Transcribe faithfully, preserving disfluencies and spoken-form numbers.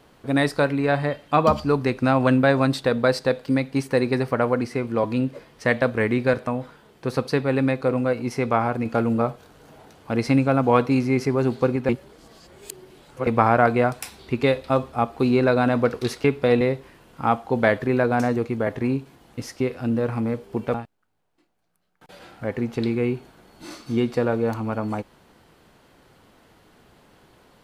Organise कर लिया है। अब आप लोग देखना one by one step by step कि मैं किस तरीके से फटाफट इसे व्लॉगिंग सेटअप रेडी करता हूँ। तो सबसे पहले मैं करूँगा, इसे बाहर निकालूंगा और इसे निकालना बहुत ही ईजी है। इसे बस ऊपर की तरफ बाहर आ गया, ठीक है। अब आपको ये लगाना है, बट उसके पहले आपको बैटरी लगाना है, जो कि बैटरी इसके अंदर हमें पुटअप। बैटरी चली गई, ये चला गया हमारा माइक।